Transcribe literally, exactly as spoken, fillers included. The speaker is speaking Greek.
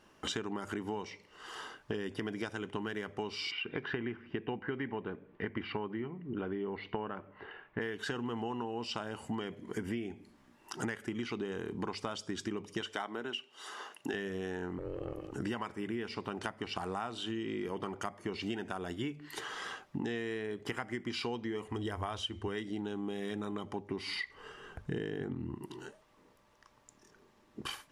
ξέρουμε ακριβώς ε, και με την κάθε λεπτομέρεια πώς εξελίχθηκε το οποιοδήποτε επεισόδιο, δηλαδή ως τώρα ε, ξέρουμε μόνο όσα έχουμε δει να εκτιλήσονται μπροστά στις τηλεοπτικές κάμερες, ε, διαμαρτυρίες όταν κάποιος αλλάζει, όταν κάποιος γίνεται αλλαγή, ε, και κάποιο επεισόδιο έχουμε διαβάσει που έγινε με έναν από τους ε,